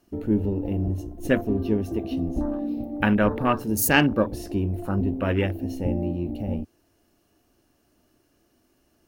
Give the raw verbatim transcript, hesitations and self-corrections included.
approval in several jurisdictions and are part of the Sandbox scheme funded by the F S A in the U K.